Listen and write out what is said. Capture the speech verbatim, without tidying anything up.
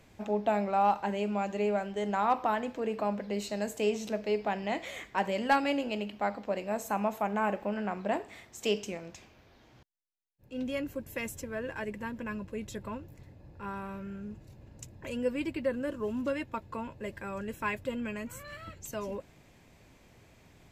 போட்டாங்களா அதே மாதிரி வந்து நான் பானிபூரி காம்படிஷனை ஸ்டேஜில் போய் பண்ணேன். அது எல்லாமே நீங்கள் இன்றைக்கி பார்க்க போகிறீங்க. செம்ம ஃபன்னாக இருக்கும்னு நம்புகிறேன். Stay tuned. Indian food festival அதுக்கு தான் இப்போ நாங்கள் போயிட்டுருக்கோம். எங்கள் வீட்டுக்கிட்ட இருந்து ரொம்பவே பக்கம், like only five ten minutes. So